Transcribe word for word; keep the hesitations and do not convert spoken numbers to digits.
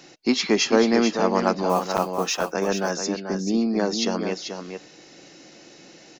هیچ کشوری نمیتواند موفق باشد اگر نزدیک به نیمی از جمعیت